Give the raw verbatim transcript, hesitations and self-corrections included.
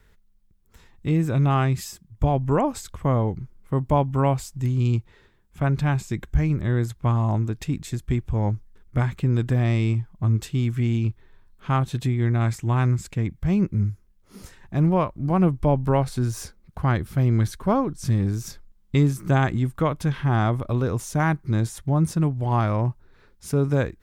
is a nice Bob Ross quote. For Bob Ross, the fantastic painter as well, that teaches people back in the day on T V how to do your nice landscape painting. And what one of Bob Ross's quite famous quotes is, is that you've got to have a little sadness once in a while so that